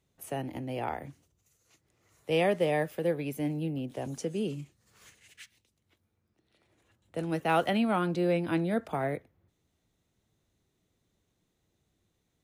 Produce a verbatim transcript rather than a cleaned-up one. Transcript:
Son, and they are. They are there for the reason you need them to be. Then without any wrongdoing on your part,